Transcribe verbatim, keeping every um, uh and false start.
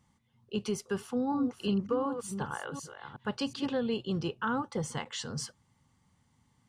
It is performed in both styles, particularly in the outer sections